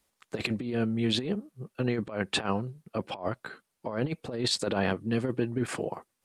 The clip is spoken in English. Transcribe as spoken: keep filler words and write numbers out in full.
They can be a museum, a nearby town, a park, or any place that I have never been before.